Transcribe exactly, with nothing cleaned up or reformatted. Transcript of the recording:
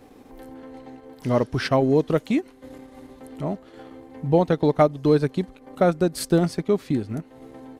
Agora puxar o outro aqui. Então, bom ter colocado dois aqui por causa da distância que eu fiz, né?